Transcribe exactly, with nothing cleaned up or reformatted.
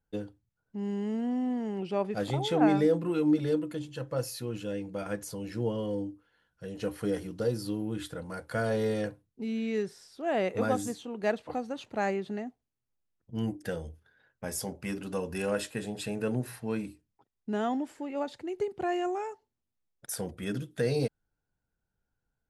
É. Hum, já ouvi A gente, eu me falar. lembro, eu me lembro que a gente já passeou já em Barra de São João, a gente já foi a Rio das Ostras, Macaé, Isso, é. Eu gosto desses mas lugares por causa das praias, né? então, mas São Pedro da Aldeia, eu acho que a gente ainda não foi. Não, não fui. Eu acho que nem tem praia lá. São Pedro tem,